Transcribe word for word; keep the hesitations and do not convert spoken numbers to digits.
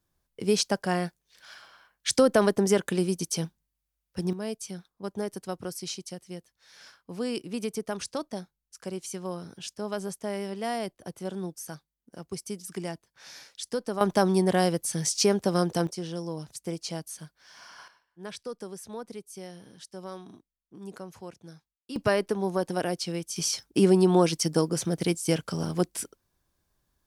Вещь такая. Что вы там в этом зеркале видите? Понимаете? Вот на этот вопрос ищите ответ. Вы видите там что-то, скорее всего, что вас заставляет отвернуться, опустить взгляд. Что-то вам там не нравится, с чем-то вам там тяжело встречаться. На что-то вы смотрите, что вам некомфортно. И поэтому вы отворачиваетесь, и вы не можете долго смотреть в зеркало. Вот